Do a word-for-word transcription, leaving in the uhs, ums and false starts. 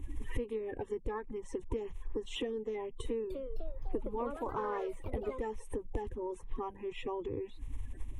The figure of the darkness of death was shown there too, with mournful eyes and the dust of battles upon her shoulders.